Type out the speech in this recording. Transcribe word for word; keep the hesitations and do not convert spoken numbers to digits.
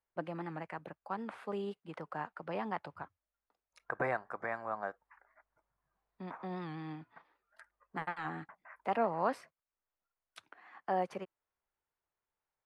bagaimana mereka berkonflik gitu, Kak. Kebayang nggak tuh, Kak? Kebayang, kebayang banget. Mm-mm. Nah, terus uh, cerita